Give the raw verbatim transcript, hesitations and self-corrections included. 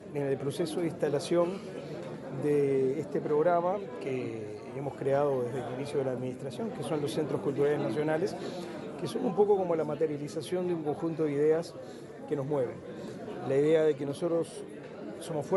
En el proceso de instalación de este programa que hemos creado desde el inicio de la administración, que son los Centros Culturales Nacionales, que son un poco como la materialización de un conjunto de ideas que nos mueven. La idea de que nosotros somos fuertes,